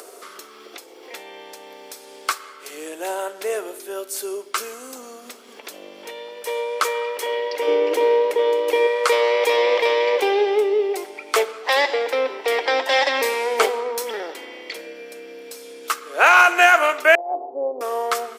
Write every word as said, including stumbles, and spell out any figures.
And I never felt so blue. I never been alone.